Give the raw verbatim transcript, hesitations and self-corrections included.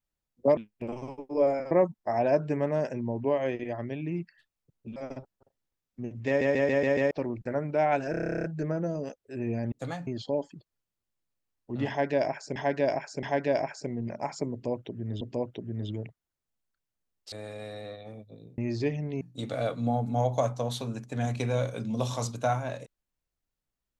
هو رب على قد ما انا الموضوع يعمل لي لا متضايق اكتر والكلام ده، على قد ما انا يعني تمام. صافي. ودي مم. حاجة أحسن حاجة أحسن حاجة أحسن من أحسن من التوتر بالنسبة التوتر بالنسبة لي. آه، يعني ذهني. يبقى مو- مواقع التواصل الاجتماعي كده الملخص بتاعها